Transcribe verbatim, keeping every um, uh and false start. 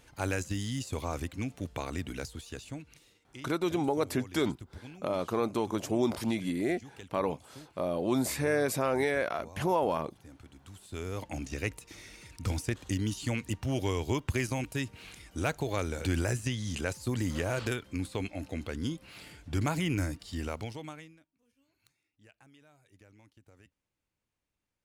알라제이 sera avec nous pour parler de l'association. 그래도 좀 뭔가 들뜬 아, 그런 또 그 좋은 분위기 바로 아, 온 세상의 평화와 un peu de douceur en direct dans cette émission et pour euh, représenter la chorale de l'A Z I, la Soleillade, nous sommes en compagnie de Marine qui est là. Bonjour Marine. Bonjour. Il y a Amela également qui est avec